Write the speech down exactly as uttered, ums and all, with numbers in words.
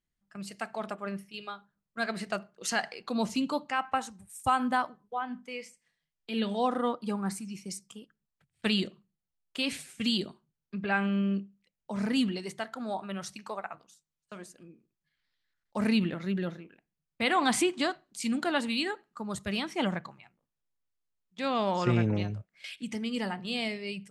camiseta corta por encima, una camiseta, o sea, como cinco capas, bufanda, guantes, el gorro, y aún así dices, qué frío, qué frío. En plan, horrible, de estar como a menos cinco grados, ¿sabes? Horrible, horrible, horrible. Pero aún así, yo, si nunca lo has vivido, como experiencia lo recomiendo. Yo lo Sí, recomiendo. no. Y también ir a la nieve y